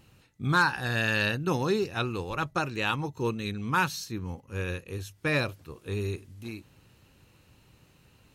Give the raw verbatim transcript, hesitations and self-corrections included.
Ma eh, noi allora parliamo con il massimo eh, esperto e di